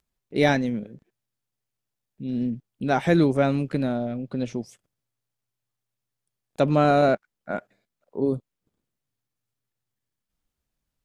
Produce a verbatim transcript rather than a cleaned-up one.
يعني. مم. لا حلو فعلا، ممكن أ... ممكن اشوف. طب ما أ- قول.